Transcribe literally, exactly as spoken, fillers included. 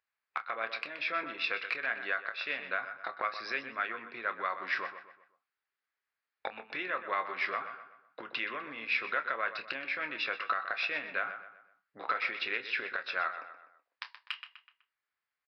Akabati k'enshonda ishatu k'erangi ya kashenda kakwasize enyuma y'omupiira gwa bujwa. Omupiira gwa bujwa gutiirwe omu maisho g'akabati k'enshonda ishatu ka kashenda gukashwekire ekicweka kyako.